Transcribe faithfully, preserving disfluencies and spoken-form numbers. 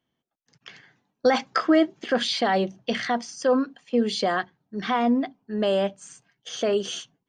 Lecwydd Rwsiaidd uchafswm ffiwsia mhen, mes, lleill,